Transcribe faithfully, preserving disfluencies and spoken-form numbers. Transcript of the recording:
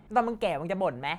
ตอนมึงแก่มึงจะบ่นไหม